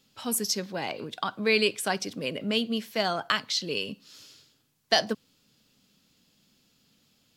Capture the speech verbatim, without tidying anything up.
positive way, which really excited me. And it made me feel actually that the